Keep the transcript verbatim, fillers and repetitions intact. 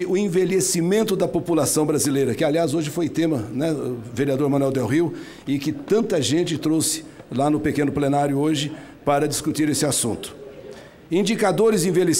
O envelhecimento da população brasileira, que aliás hoje foi tema, né, o vereador Manuel Del Rio, e que tanta gente trouxe lá no pequeno plenário hoje para discutir esse assunto. Indicadores de envelhecimento.